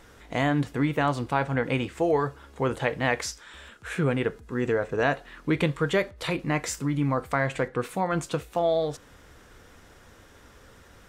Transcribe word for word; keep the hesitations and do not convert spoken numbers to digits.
and three thousand five hundred eighty-four for the Titan X. Phew, I need a breather after that. We can project Titan X three D Mark Firestrike performance to fall